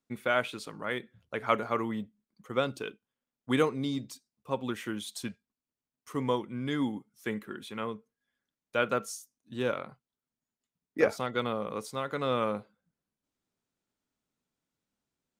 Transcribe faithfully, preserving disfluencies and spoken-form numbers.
fascism, right? Like how do how do we prevent it? We don't need publishers to promote new thinkers, you know? That that's yeah. Yeah. That's not gonna that's not gonna